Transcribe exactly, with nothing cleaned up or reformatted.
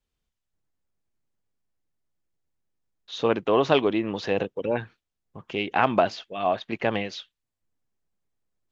Sobre todo los algoritmos, ¿se recuerda? Ok, ambas. Wow, explícame eso.